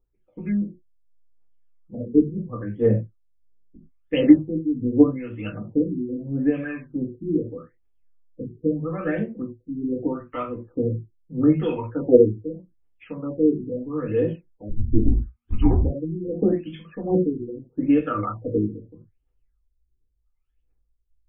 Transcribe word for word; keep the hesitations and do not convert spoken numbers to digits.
খুবই গভীর হবে যে প্যারিসের যে যুব মিউজিয়াম আছে যুব মিউজিয়ামের যে কি রেকর্ড সংগ্রহালয় ওই কি রেকর্ডটা হচ্ছে মৃত অবস্থা করেছে সন্ধ্যাতে সংগ্রহালয়ে কিছু সময় ফিরিয়ে তার রাস্তা তৈরি করে